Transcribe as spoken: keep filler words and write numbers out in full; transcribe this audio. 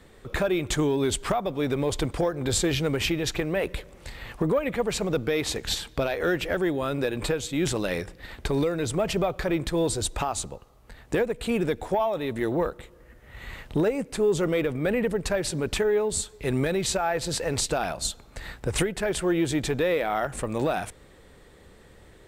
A cutting tool is probably the most important decision a machinist can make. We're going to cover some of the basics, but I urge everyone that intends to use a lathe to learn as much about cutting tools as possible. They're the key to the quality of your work. Lathe tools are made of many different types of materials in many sizes and styles. The three types we're using today are, from the left,